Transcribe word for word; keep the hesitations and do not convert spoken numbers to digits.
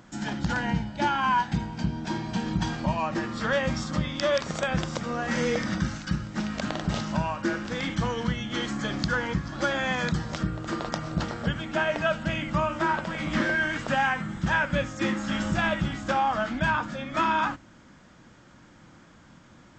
The drink got, all the drinks we used to slave, all the people we used to drink with, we became the people that we used, and ever since you said you saw a mouse in my